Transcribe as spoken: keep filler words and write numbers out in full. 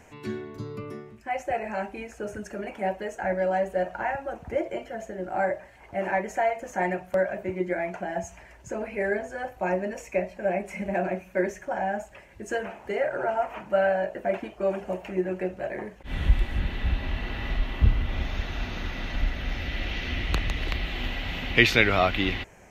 Hi Snyder Hockey. So since coming to campus, I realized that I am a bit interested in art, and I decided to sign up for a figure drawing class. So here is a five minute sketch that I did at my first class. It's a bit rough, but if I keep going, hopefully they'll get better. Hey Snyder Hockey.